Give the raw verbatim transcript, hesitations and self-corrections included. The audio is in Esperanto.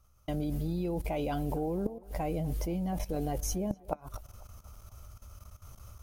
Namibio kaj Angolo kaj entenas la nacian parko.